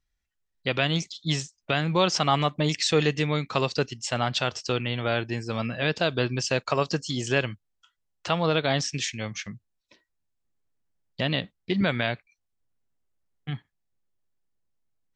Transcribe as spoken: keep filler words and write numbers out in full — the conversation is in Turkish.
Ya ben ilk iz ben bu arada sana anlatma ilk söylediğim oyun Call of Duty'di. Sen Uncharted örneğini verdiğin zaman. Evet abi, ben mesela Call of Duty'yi izlerim. Tam olarak aynısını düşünüyormuşum. Yani bilmiyorum ya. Hı,